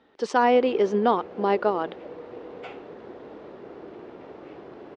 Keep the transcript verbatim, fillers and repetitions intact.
Society is not my God.